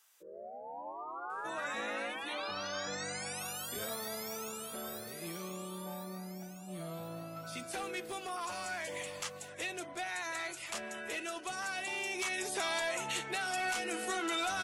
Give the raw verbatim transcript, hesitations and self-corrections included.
She told me put my heart in the bag, and nobody gets hurt. Now I'm running from your life.